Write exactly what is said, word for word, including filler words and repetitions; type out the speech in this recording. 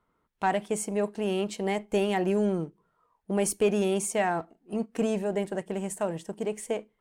para que esse meu cliente, né, tenha ali um, uma experiência incrível dentro daquele restaurante. Então, eu queria que você